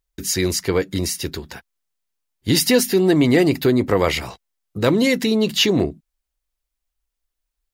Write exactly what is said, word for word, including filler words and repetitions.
медицинского института. Естественно, меня никто не провожал. Да мне это и ни к чему.